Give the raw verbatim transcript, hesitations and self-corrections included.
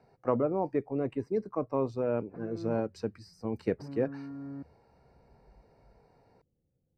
Problemem opiekunek jest nie tylko to, że, że przepisy są kiepskie,